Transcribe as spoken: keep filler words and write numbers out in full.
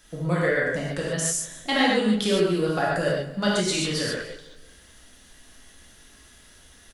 Murder, thank goodness. And I wouldn't kill you if I could, much as you deserve it.